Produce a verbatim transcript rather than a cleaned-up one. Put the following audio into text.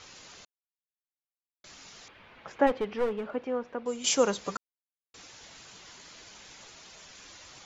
Кстати, Джой, я хотела с тобой еще раз поговорить.